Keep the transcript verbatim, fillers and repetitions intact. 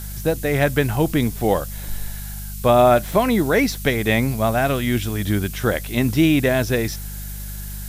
that they had been hoping for. But phony race baiting, well, that'll usually do the trick. Indeed, as a